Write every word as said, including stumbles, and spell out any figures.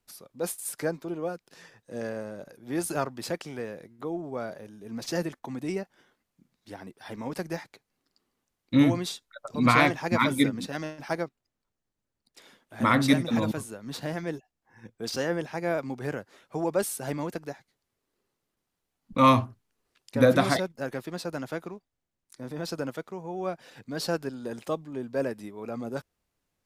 بس كان طول الوقت آه، بيظهر بشكل جوه ال- المشاهد الكوميدية، يعني هيموتك ضحك. هو امم مش هو مش هيعمل معاك حاجة معاك فذة، جدا. مش هيعمل حاجة ه- معاك مش هيعمل جدا حاجة والله. فذة، مش هيعمل مش هيعمل حاجة مبهرة، هو بس هيموتك ضحك. اه، كان ده في ده حقيقي. مشهد كان في مشهد انا فاكره كان في مشهد انا فاكره هو مشهد ال- الطبل البلدي، ولما